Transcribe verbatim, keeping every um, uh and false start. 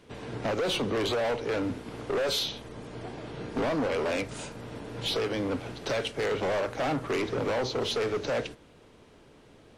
Now this would result in less runway length, saving the taxpayers a lot of concrete, and also save the tax